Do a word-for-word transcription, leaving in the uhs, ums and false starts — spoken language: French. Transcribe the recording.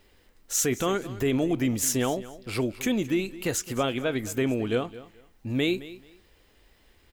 C'est un démo d'émission. J'ai aucune idée qu'est-ce qui va arriver avec ce démo-là, mais